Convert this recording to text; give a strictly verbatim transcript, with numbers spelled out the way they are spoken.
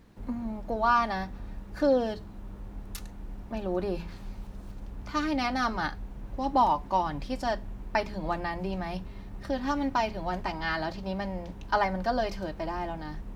อืมกูว่านะคือไม่รู้ดิถ้าให้แนะนำอะว่าบอกก่อนที่จะไปถึงวันนั้นดีไหมคือถ้ามันไปถึงวันแต่งงานแล้วทีนี้มันอะไรมันก็เลยเถิดไปได้แล้วนะ